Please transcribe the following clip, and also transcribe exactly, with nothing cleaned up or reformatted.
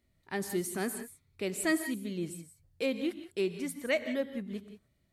en ce sens qu'elle sensibilise, éduque et distrait le public